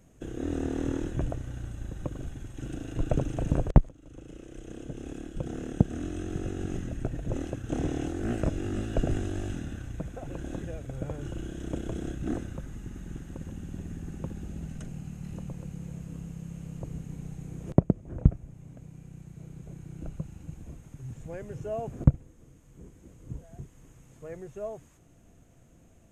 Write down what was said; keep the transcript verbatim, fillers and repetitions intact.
Slam yourself? Slam yourself?